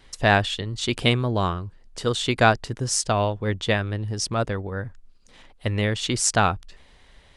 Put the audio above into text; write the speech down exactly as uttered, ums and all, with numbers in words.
fashion she came along, till she got to the stall where Jem and his mother were, and there she stopped.